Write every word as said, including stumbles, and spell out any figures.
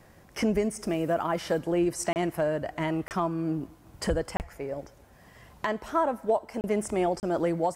convinced me that I should leave Stanford and come to the tech field. And part of what convinced me ultimately wasn't